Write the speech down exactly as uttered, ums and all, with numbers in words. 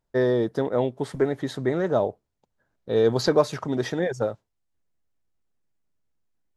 É, tem- é um custo-benefício bem legal. É, você gosta de comida chinesa?